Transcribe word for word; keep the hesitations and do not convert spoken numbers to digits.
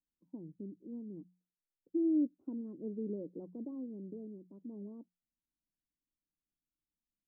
ของคุณอ้วนเนี่ยที่ทำงานอดิเรกแล้วก็ได้เงินด้วยเนี่ยตั๊กมองว่า